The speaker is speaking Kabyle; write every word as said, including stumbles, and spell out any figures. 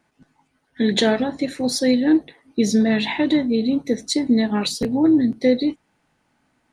Lǧarat ifuṣilen, yezmer lḥal ad ilint d tid n yiɣersiwen n tallit n